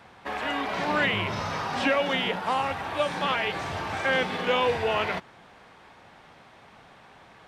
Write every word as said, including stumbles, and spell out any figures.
Two, three. Joey hogged the mic, and no one